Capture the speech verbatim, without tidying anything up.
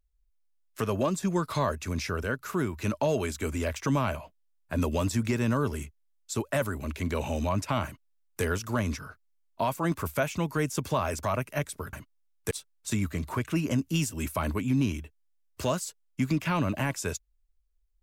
For the ones who work hard to ensure their crew can always go the extra mile, and the ones who get in early so everyone can go home on time, there's Grainger, offering professional-grade supplies, product expert, so you can quickly and easily find what you need. Plus, you can count on access